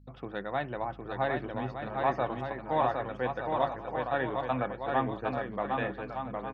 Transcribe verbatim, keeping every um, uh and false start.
otsusega välja vahetada haridusministri Lazarus Koorasega peetakse vastu haridusstandardite ranguse eest.